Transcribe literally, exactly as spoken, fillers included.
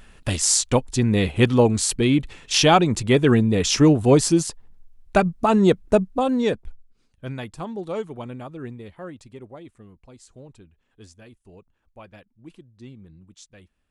They stopped in their headlong speed, shouting together in their shrill voices, "The Bunyip! The Bunyip!" And they tumbled over one another in their hurry to get away from a place haunted, as they thought, by that wicked demon which they